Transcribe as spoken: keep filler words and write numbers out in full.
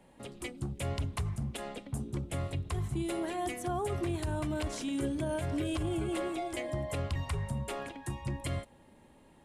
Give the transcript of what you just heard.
If you had told me how much you loved me,